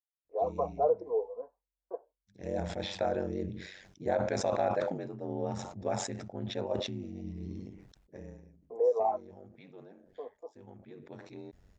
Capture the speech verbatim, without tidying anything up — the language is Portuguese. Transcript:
Já e... afastaram de novo, né? É, afastaram ele. E aí o pessoal tava até com medo do, do acerto com o Ancelotti é, ser rompido, né? Ser rompido, porque